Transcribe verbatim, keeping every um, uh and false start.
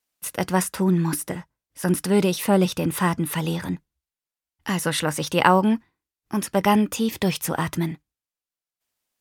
jetzt etwas tun musste, sonst würde ich völlig den Faden verlieren. Also schloss ich die Augen und begann tief durchzuatmen.